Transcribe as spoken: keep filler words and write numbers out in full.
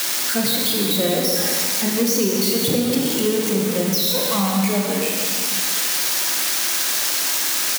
prosecutors and received twenty-eight defendants for armed robbery.